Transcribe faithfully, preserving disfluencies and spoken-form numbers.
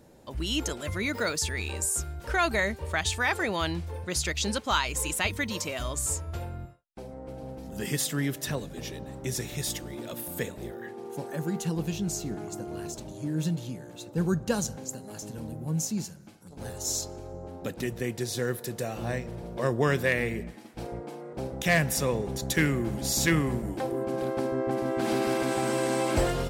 We deliver your groceries. Kroger, fresh for everyone. Restrictions apply. See site for details. The history of television is a history of failure. For every television series that lasted years and years, there were dozens that lasted only one season or less. But did they deserve to die? Or were they canceled too soon?